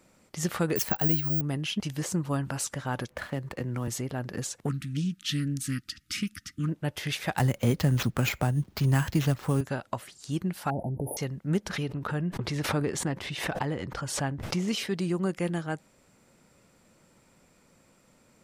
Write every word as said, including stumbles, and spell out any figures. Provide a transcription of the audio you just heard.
Diese Folge ist für alle jungen Menschen, die wissen wollen, was gerade Trend in Neuseeland ist und wie Gen Z tickt. Und natürlich für alle Eltern super spannend, die nach dieser Folge auf jeden Fall ein bisschen mitreden können. Und diese Folge ist natürlich für alle interessant, die sich für die junge Generation